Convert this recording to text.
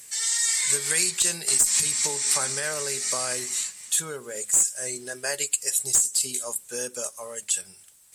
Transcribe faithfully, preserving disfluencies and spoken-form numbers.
The region is peopled primarily by Tuaregs, a nomadic ethnicity of Berber origin.